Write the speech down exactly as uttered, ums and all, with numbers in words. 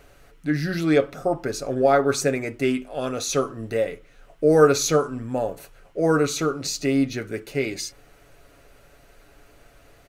There's usually a purpose on why we're setting a date on a certain day, or at a certain month, or at a certain stage of the case.